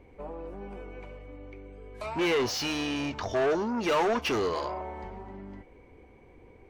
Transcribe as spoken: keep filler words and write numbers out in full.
面昔同游者，